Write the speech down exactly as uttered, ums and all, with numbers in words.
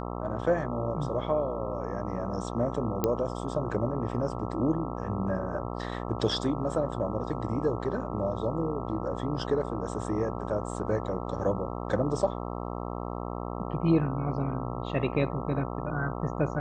أنا فاهم، هو بصراحة يعني أنا سمعت الموضوع ده، خصوصًا كمان إن في ناس بتقول إن التشطيب مثلًا في العمارات الجديدة وكده معظمه بيبقى فيه مشكلة في الأساسيات بتاعة السباكة والكهربا، الكلام ده صح؟ كتير معظم الشركات وكده بتبقى بتستسهل